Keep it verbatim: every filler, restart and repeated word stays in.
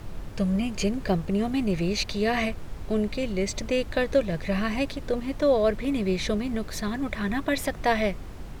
तुमने जिन कंपनियों में निवेश किया है, उनकी लिस्ट देखकर तो लग रहा है कि तुम्हें तो और भी निवेशों में नुकसान उठाना पड़ सकता है।